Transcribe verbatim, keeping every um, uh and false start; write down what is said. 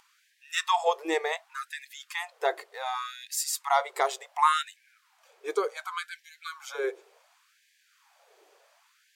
nedohodneme na ten víkend, tak uh, si spraví každý plány. Je, to, je tam aj ten problém, že